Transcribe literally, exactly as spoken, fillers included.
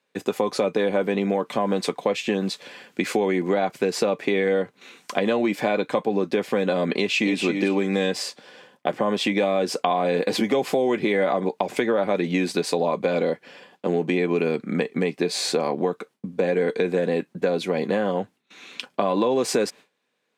If the folks out there have any more comments or questions before we wrap this up here. I know we've had a couple of different um, issues, issues with doing this. I promise you guys, I as we go forward here, I'll, I'll figure out how to use this a lot better, and we'll be able to ma- make this uh, work better than it does right now. Uh, Lola says,